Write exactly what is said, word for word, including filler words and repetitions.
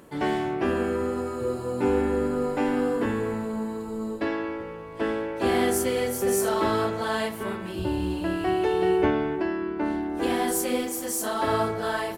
Yes, it's the salt life for me. Yes, it's the salt life.